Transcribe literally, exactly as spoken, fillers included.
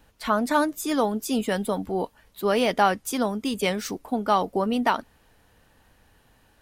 长昌基隆竞选总部佐野到基隆地检署控告国民党。